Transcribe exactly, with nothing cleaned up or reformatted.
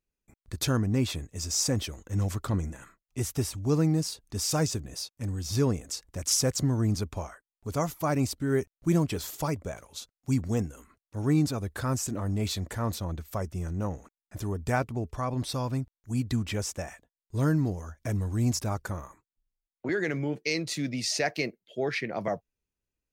Determination is essential in overcoming them. It's this willingness, decisiveness, and resilience that sets Marines apart. With our fighting spirit, we don't just fight battles, we win them. Marines are the constant our nation counts on to fight the unknown. And through adaptable problem solving, we do just that. Learn more at marines dot com. We're going to move into the second portion of our